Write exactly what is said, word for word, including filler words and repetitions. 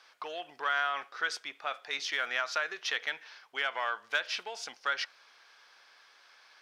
golden brown, crispy puff pastry on the outside of the chicken. We have our vegetables, some fresh